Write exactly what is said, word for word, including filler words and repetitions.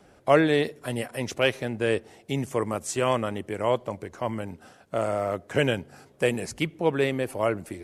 alle eine entsprechende Information, eine Beratung bekommen äh, können. Denn es gibt Probleme, vor allem für